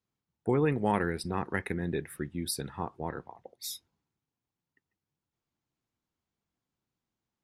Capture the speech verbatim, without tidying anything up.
Boiling water is not recommended for use in hot water bottles.